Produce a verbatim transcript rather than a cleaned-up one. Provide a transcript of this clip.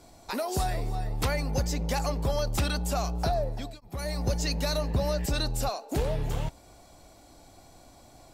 No way. Bring what you got, I'm going to the top. Hey. You can bring what you got, I'm going to the top. Woo.